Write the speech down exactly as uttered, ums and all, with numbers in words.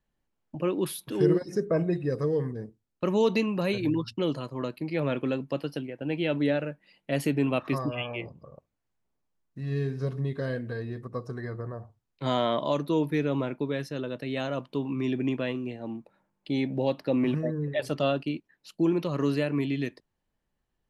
पर उस तो फेयरवेल से पहले किया था वो हमने। पर वो दिन भाई इमोशनल था थोड़ा, क्योंकि हमारे को लग पता चल गया था ना कि अब यार ऐसे दिन वापस नहीं आएंगे। हाँ, ये जर्नी का एंड है, ये पता चल गया था ना। हाँ, और तो फिर हमारे को भी ऐसा लगा था यार अब तो मिल भी नहीं पाएंगे हम, कि बहुत कम मिल पाएंगे। हम्म। ऐसा था कि स्कूल में तो हर रोज यार मिल ही लेते।